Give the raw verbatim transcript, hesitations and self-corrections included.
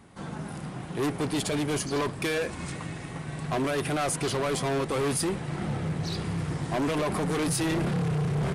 এই প্রতিষ্ঠা দিবস উপলক্ষে আমরা এখানে আজকে সবাই সমবেত হয়েছি। আমরা লক্ষ্য করেছি